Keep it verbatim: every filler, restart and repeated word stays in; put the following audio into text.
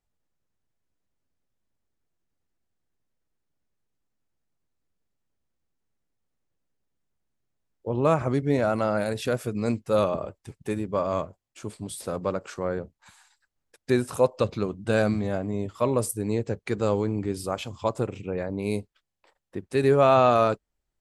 والله يا حبيبي، انا يعني شايف ان انت تبتدي بقى تشوف مستقبلك شوية، تبتدي تخطط لقدام. يعني خلص دنيتك كده وانجز عشان خاطر يعني ايه، تبتدي بقى